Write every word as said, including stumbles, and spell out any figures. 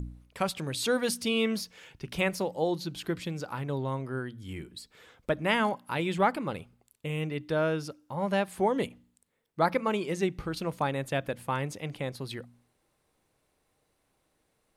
customer service teams to cancel old subscriptions I no longer use. But now I use Rocket Money, and it does all that for me. Rocket Money is a personal finance app that finds and cancels your